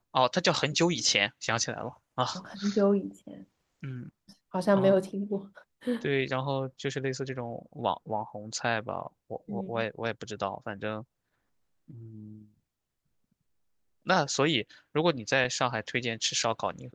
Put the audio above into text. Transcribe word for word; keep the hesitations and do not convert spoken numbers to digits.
哦，它叫很久以前，想起来了啊。哦，很久以前，嗯，好像没有哦，听过。对，然后就是类似这种网网红菜吧，我我我嗯，也我也不知道，反正嗯，那所以如果你在上海推荐吃烧烤，你